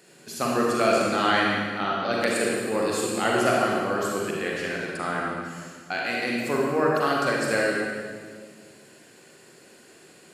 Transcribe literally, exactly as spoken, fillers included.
Summer of two thousand nine, uh, like I said before, this was, I was at my worst with addiction at the time. Uh, and, and for more context there,